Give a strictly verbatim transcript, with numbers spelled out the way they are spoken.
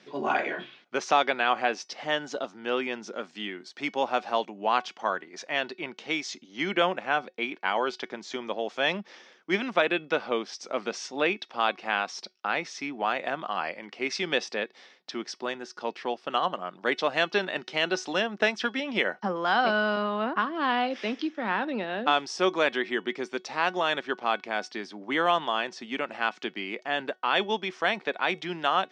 A liar. The saga now has tens of millions of views. People have held watch parties. And in case you don't have eight hours to consume the whole thing, we've invited the hosts of the Slate podcast, I C Y M I, in case you missed it, to explain this cultural phenomenon. Rachel Hampton and Candace Lim, thanks for being here. Hello. Hi. Thank you for having us. I'm so glad you're here because the tagline of your podcast is, "We're online so you don't have to be." And I will be frank that I do not